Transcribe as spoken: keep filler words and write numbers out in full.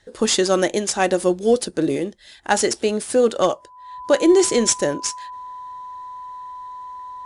pushes on the inside of a water balloon as it's being filled up, but in this instance